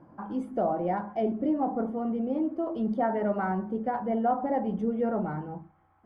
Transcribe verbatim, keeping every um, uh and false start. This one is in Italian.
Historia è il primo approfondimento in chiave romantica dell'opera di Giulio Romano.